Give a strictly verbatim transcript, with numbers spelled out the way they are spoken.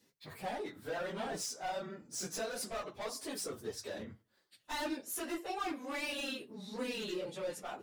Okay, very nice. Um, so tell us about the positives of this game. Um, so the thing I really, really enjoyed about